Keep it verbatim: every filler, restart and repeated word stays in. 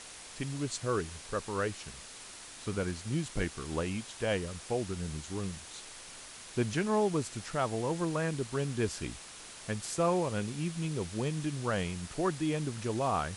continuous hurry of preparation, so that his newspaper lay each day unfolded in his rooms. The general was to travel overland to Brindisi, and so on an evening of wind and rain, toward the end of July,